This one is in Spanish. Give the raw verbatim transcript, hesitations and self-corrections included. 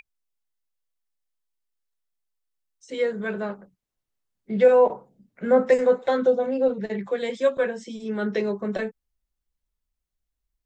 Sí, es verdad. Yo no tengo tantos amigos del colegio, pero sí mantengo contacto